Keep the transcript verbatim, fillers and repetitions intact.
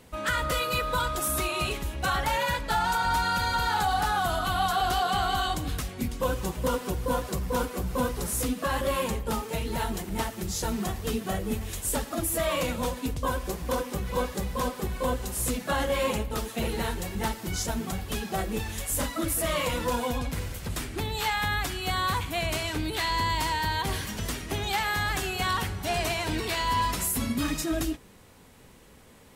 Ating ipoposi pareto. Ipoto, poto, poto, poto, poto si Pareto. Kailangan natin siyang maibalik sa konseho. Ipoto, poto, poto, poto, poto si Pareto. Kailangan natin siyang maibalik sa konseho. Sorry.